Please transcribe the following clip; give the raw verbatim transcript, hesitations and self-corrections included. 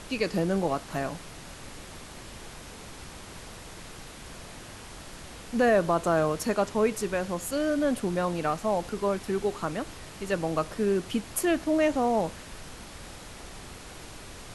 느끼게 되는 것 같아요. 네, 맞아요. 제가 저희 집에서 쓰는 조명이라서 그걸 들고 가면 이제 뭔가 그 빛을 통해서